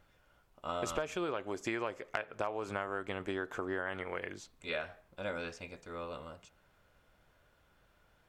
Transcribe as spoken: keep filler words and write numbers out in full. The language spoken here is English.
Um, Especially, like, with you, like, I, that was never going to be your career anyways. Yeah, I didn't really think it through all that much.